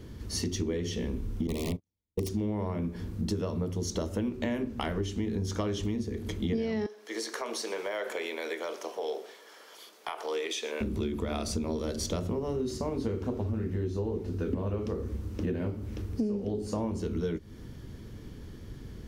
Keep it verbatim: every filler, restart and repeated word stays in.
situation, you know. It's more on developmental stuff and, and Irish mu- and Scottish music, you know. Yeah. Because it comes in America, you know, they got the whole Appalachian and bluegrass and all that stuff. And a lot of those songs are a couple hundred years old that they're not over, you know. Mm. So old songs that they're